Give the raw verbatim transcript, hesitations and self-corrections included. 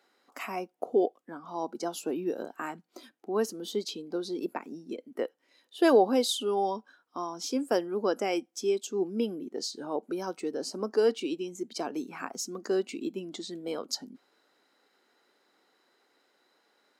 开阔，然后比较随遇而安，不会什么事情都是一板一眼的。所以我会说呃，新粉如果在接触命理的时候，不要觉得什么格局一定是比较厉害，什么格局一定就是没有成。